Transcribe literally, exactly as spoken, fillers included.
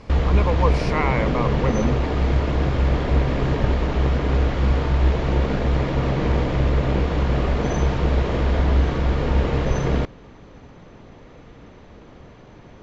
I never was shy about women.